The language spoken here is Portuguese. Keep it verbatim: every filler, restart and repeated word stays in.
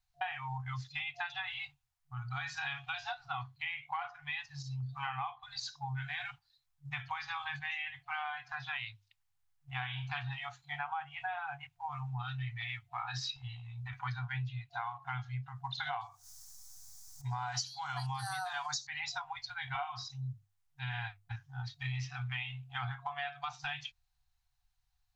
É, eu, eu fiquei em Itajaí por dois, dois anos, não, fiquei quatro meses em Florianópolis com o veleiro, depois eu levei ele para Itajaí. E aí em Itajaí eu fiquei na Marina ali por um ano e meio quase, e depois eu vendi e tal para vir para Portugal. Mas, pô, é uma vida, é uma experiência muito legal, assim, é, é uma experiência bem, eu recomendo bastante.